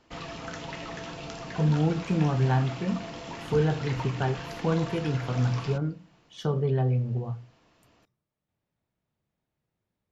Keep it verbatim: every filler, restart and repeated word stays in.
Como último hablante, fue la principal fuente de información sobre la lengua.